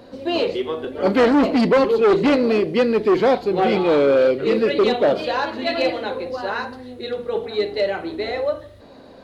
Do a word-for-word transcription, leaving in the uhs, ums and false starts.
Un pelouse pivote bien, bien netejat, en fin, bien netejat. Il est propriétaire arrivait.